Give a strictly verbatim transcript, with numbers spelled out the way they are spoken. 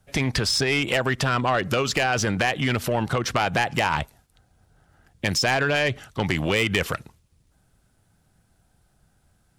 to see every time, all right, those guys in that uniform coached by that guy. And Saturday, going to be way different.